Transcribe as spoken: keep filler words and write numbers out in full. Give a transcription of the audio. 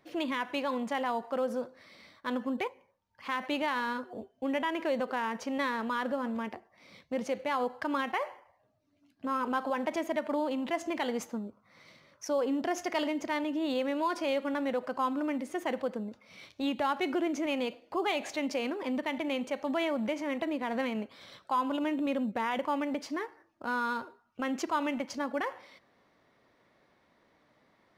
ని హ్యాపీగా ఉంచాలి ఆ ఒక్కరోజు అనుకుంటే హ్యాపీగా ఉండడానికి ఇదొక చిన్న మార్గం అన్నమాట. మీరు చెప్పే ఆ ఒక్క మాట మా మాకు వంట చేసేటప్పుడు ఇంట్రెస్ట్ని కలిగిస్తుంది. సో ఇంట్రెస్ట్ కలిగించడానికి ఏమేమో చేయకుండా మీరు ఒక కాంప్లిమెంట్ ఇస్తే సరిపోతుంది. ఈ టాపిక్ గురించి నేను ఎక్కువగా ఎక్స్టెండ్ చేయను, ఎందుకంటే నేను చెప్పబోయే ఉద్దేశం ఏంటో మీకు అర్థమైంది. కాంప్లిమెంట్ మీరు బ్యాడ్ కామెంట్ ఇచ్చినా మంచి కామెంట్ ఇచ్చినా కూడా